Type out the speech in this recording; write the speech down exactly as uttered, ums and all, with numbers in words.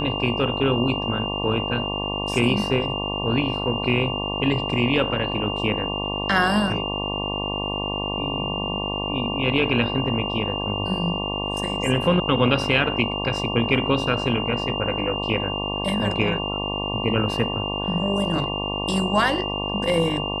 un escritor, creo Whitman, poeta, que sí. dice o dijo que él escribía para que lo quieran. Ah. Eh, y, y, y haría que la gente me quiera también. Mm, sí, en sí. el fondo, uno cuando hace arte y casi cualquier cosa hace lo que hace para que lo quieran. Es verdad. Aunque, aunque no lo sepa. Bueno, igual... Eh...